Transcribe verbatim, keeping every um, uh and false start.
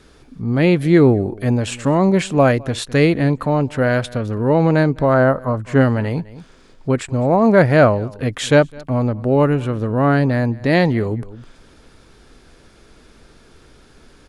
may view in the strongest light the state and contrast of the Roman Empire of Germany, which no longer held except on the borders of the Rhine and Danube,